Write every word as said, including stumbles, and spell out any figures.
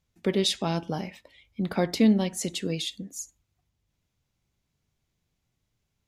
British wildlife in cartoon-like situations.